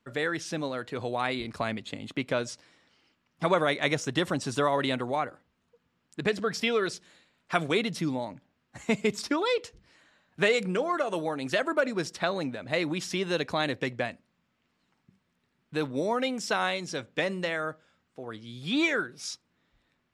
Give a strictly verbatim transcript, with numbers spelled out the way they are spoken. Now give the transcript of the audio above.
very similar to Hawaii in climate change because, however, I, I guess the difference is they're already underwater. The Pittsburgh Steelers have waited too long. It's too late. They ignored all the warnings. Everybody was telling them, hey, we see the decline of Big Ben. The warning signs have been there for years.